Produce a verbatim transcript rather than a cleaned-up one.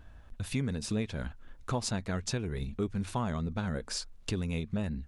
A few minutes later, Cossack artillery opened fire on the barracks, killing eight men.